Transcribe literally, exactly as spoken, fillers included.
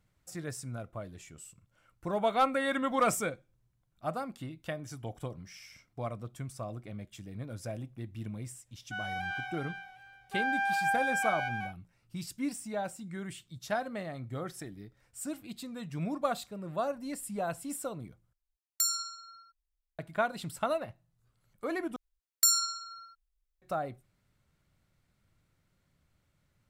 resimler paylaşıyorsun. Propaganda yeri mi burası? Adam ki kendisi doktormuş. Bu arada tüm sağlık emekçilerinin özellikle bir Mayıs İşçi Bayramı'nı kutluyorum. Kendi kişisel hesabından hiçbir siyasi görüş içermeyen görseli sırf içinde Cumhurbaşkanı var diye siyasi sanıyor. Kardeşim sana ne? Öyle bir durum. Tayyip